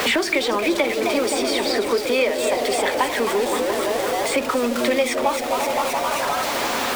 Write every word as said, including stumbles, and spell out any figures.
Chose que j'ai envie d'ajouter aussi sur ce côté, ça te sert pas toujours, c'est qu'on te laisse croire